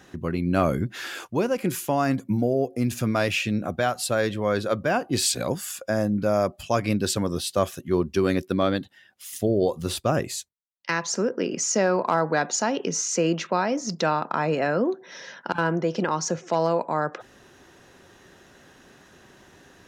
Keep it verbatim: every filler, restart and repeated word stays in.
everybody know where they can find more information about Sageways, about yourself, and uh, plug into some of the stuff that you're doing at the moment for the space. Absolutely. So our website is sagewise dot io. Um, they can also follow our